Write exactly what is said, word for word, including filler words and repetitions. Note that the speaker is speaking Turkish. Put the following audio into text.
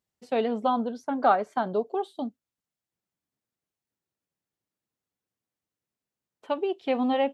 Söyle, hızlandırırsan gayet sen de okursun. Tabii ki bunlar hep